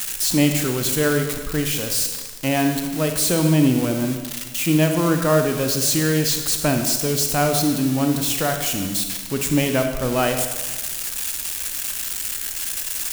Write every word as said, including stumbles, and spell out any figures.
This nature was very capricious, and, like so many women, she never regarded as a serious expense those thousand and one distractions which made up her life.